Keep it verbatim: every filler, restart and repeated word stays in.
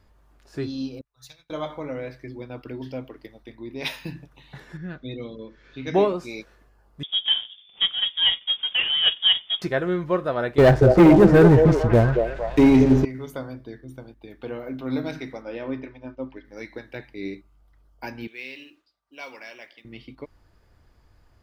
Sí. Y en cuestión de trabajo, la verdad es que es buena pregunta porque no tengo idea. Pero fíjate Vos, que... Chica, no me importa para qué haces. Sí, yo sé de física. Sí, sí, sí, justamente, justamente. Pero el problema es que cuando ya voy terminando, pues me doy cuenta que a nivel laboral aquí en México,